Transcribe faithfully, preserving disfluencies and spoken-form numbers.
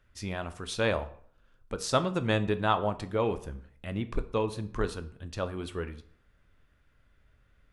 Louisiana for sale. But some of the men did not want to go with him, and he put those in prison until he was ready to